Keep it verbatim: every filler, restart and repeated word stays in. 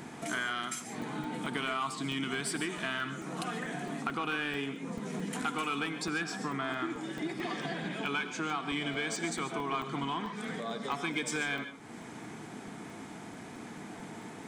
Uh, I go to Austin University. Um, I got a I got a link to this from um, a lecturer at the university, so I thought I'd come along. I think it's um,